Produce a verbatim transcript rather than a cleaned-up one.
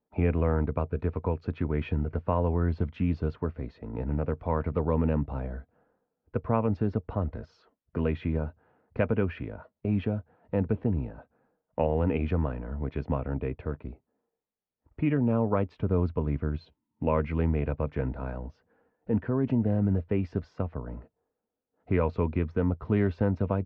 He had learned about the difficult situation that the followers of Jesus were facing in another part of the Roman Empire, the provinces of Pontus, Galatia, Cappadocia, Asia, and Bithynia, all in Asia Minor, which is modern-day Turkey. Peter now writes to those believers, largely made up of Gentiles, encouraging them in the face of suffering. He also gives them a clear sense of identity